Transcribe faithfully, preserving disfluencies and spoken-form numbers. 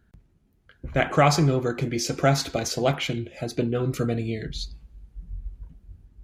That crossing over can be suppressed by selection has been known for many years.